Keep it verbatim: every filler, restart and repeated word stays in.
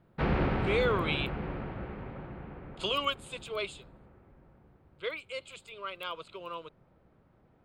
very fluid situation. Very interesting right now what's going on with